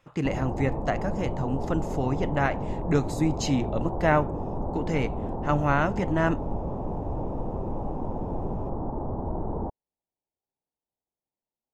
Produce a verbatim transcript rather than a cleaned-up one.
Tỷ lệ hàng Việt tại các hệ thống phân phối hiện đại được duy trì ở mức cao. Cụ thể, hàng hóa Việt Nam